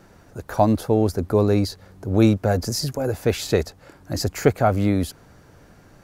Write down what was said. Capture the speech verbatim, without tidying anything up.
The contours, the gullies, the weed beds, this is where the fish sit. And it's a trick I've used